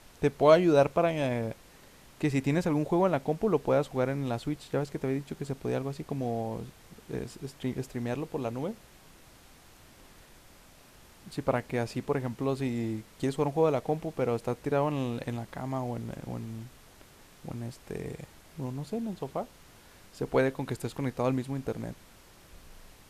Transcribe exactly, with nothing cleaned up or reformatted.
te puedo ayudar para eh, que si tienes algún juego en la compu lo puedas jugar en la Switch. Ya ves que te había dicho que se podía algo así como eh, stream, streamearlo por la nube. Sí, para que así, por ejemplo, si quieres jugar un juego de la compu, pero estás tirado en, en la cama o en, o en, o en este, o no sé, en el sofá, se puede con que estés conectado al mismo internet.